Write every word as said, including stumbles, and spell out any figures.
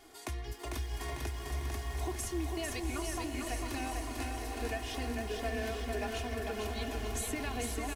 Proximité avec l'ensemble des acteurs de la chaîne de valeur de la marchande automobile, c'est la raison